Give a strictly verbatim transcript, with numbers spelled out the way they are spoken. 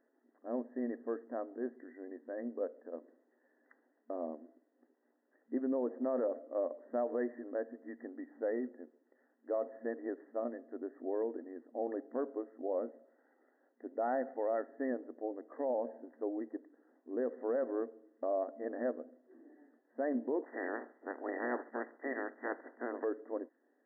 I don't see any first-time visitors or anything, but uh, um, even though it's not a, a salvation message, you can be saved. God sent His Son into this world, and His only purpose was to die for our sins upon the cross, and so we could live forever uh, in heaven. Same book here that we have, First Peter chapter two, verse twenty.